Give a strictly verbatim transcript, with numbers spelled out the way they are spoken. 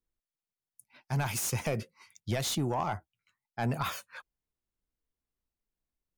And I said, yes, you are. And uh,